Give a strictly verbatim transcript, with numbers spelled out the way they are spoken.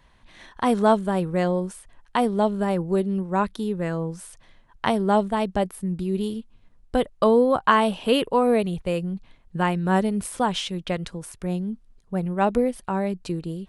I love thy rills, I love thy wooden rocky rills. I love thy budsome beauty, but oh, I hate o'er anything thy mud and slush, O gentle spring, when rubbers are a duty.